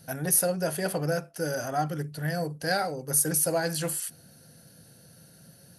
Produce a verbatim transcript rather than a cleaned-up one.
انا لسه ببدأ فيها، فبدأت العاب الكترونية وبتاع، بس لسه بقى عايز اشوف